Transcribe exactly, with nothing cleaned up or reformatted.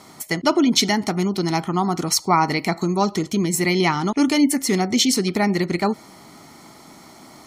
Dopo l'incidente avvenuto nella cronometro squadre che ha coinvolto il team israeliano, l'organizzazione ha deciso di prendere precauzioni